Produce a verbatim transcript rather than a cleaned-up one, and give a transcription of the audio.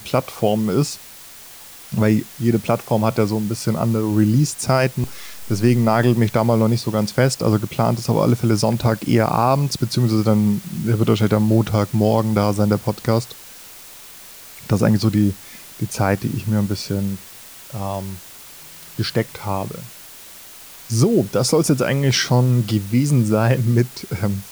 Plattformen ist, weil jede Plattform hat ja so ein bisschen andere Release-Zeiten. Deswegen nagelt mich da mal noch nicht so ganz fest. Also geplant ist auf alle Fälle Sonntag eher abends, beziehungsweise dann, der wird wahrscheinlich am Montagmorgen da sein, der Podcast. Das ist eigentlich so die, die Zeit, die ich mir ein bisschen ähm, gesteckt habe. So, das soll es jetzt eigentlich schon gewesen sein mit ähm,